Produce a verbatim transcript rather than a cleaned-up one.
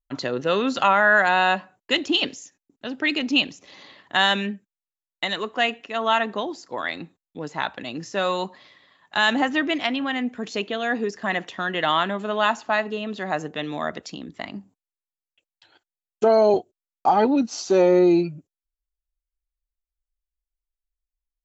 Toronto. Those are uh, good teams. Those are pretty good teams. Um, and it looked like a lot of goal scoring was happening. So um, has there been anyone in particular who's kind of turned it on over the last five games, or has it been more of a team thing? So I would say